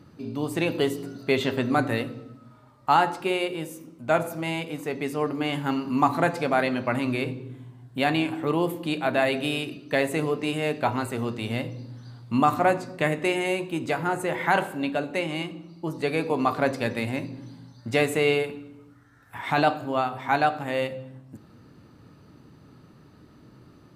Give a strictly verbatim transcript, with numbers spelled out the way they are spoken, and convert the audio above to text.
दूसरी किस्त पेश खिदमत है। आज के इस दर्स में, इस एपिसोड में हम मखरज के बारे में पढ़ेंगे, यानी हुरूफ की अदायगी कैसे होती है, कहाँ से होती है। मखरज कहते हैं कि जहाँ से हर्फ निकलते हैं उस जगह को मखरज कहते हैं। जैसे हलक हुआ, हलक है,